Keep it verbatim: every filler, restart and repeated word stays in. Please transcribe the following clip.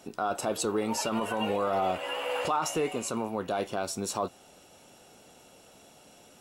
uh, types of rings. Some of them were uh, plastic and some of them were die cast, and this is how